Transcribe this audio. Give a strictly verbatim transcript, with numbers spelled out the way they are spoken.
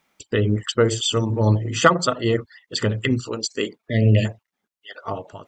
Being exposed to someone who shouts at you is going to influence the anger in our pod.